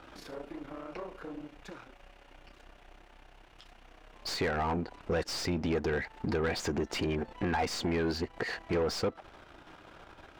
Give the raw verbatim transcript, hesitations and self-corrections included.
See around. Let's see the other, the rest of the team. Nice music. Yo, what's up?